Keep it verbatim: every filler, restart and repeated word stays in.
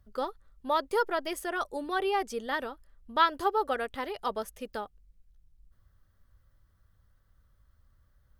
ଗ ମଧ୍ୟପ୍ରଦେଶର ଉମରିଆ ଜିଲ୍ଲାର ବାନ୍ଧବଗଡ଼ଠାରେ ଅବସ୍ଥିତ ।